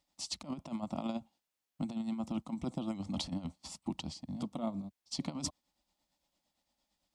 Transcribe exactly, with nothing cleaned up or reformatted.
jest ciekawy temat, ale wydaje mi się, nie ma to kompletnie żadnego znaczenia współcześnie. Nie? To prawda. Ciekawe